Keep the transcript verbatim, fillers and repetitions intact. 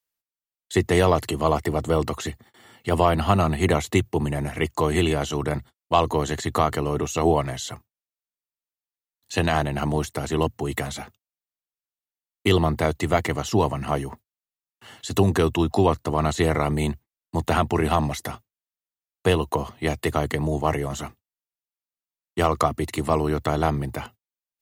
Sitten jalatkin valahtivat veltoksi, ja vain hanan hidas tippuminen rikkoi hiljaisuuden valkoiseksi kaakeloidussa huoneessa. Sen äänen hän muistaisi loppuikänsä. Ilman täytti väkevä suovan haju. Se tunkeutui kuvottavana sieraimiin, mutta hän puri hammasta. Pelko jätti kaiken muun varjonsa. Jalkaa pitkin valui jotain lämmintä.